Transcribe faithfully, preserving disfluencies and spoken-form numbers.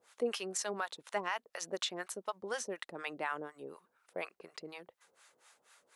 thinking so much of that as the chance of a blizzard coming down on you," Frank continued.